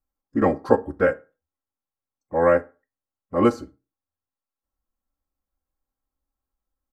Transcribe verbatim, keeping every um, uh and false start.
We don't truck with that. All right? Now listen.